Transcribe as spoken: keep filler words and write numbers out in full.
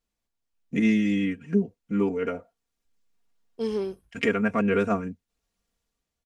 y Lu, Lu era, Ujú. que eran españoles también.